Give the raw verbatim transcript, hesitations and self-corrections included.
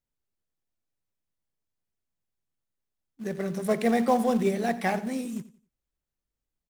De pronto fue que me confundí de la carne y